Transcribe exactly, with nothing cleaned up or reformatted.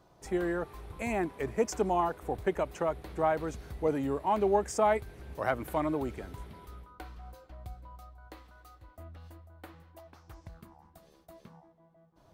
Interior, and it hits the mark for pickup truck drivers, whether you're on the work site or having fun on the weekend.